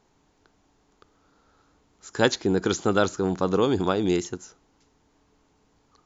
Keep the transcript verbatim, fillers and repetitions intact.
скачки на краснодарском ипподроме май месяц